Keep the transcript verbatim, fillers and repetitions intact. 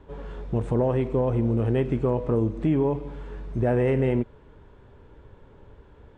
morfológicos, inmunogenéticos, productivos, de A D N.